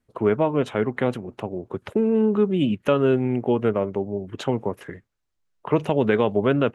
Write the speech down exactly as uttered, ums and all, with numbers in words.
그 외박을 자유롭게 하지 못하고 그 통금이 있다는 거는 난 너무 못 참을 것 같아. 그렇다고 내가 뭐 맨날